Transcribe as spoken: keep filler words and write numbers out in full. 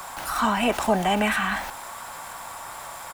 ขอเหตุผลได้ไหมคะ